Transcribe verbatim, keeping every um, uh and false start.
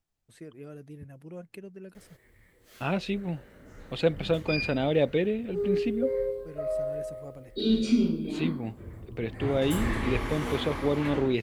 ¿cierto? Y ahora tienen a puros arqueros de la casa. Ah, sí, pues. O sea, empezaron con el Zanahoria Pérez al principio. Pero el Sanabria se fue a Palestino. Sí, pues. Pero estuvo ahí y después empezó a jugar uno Rubies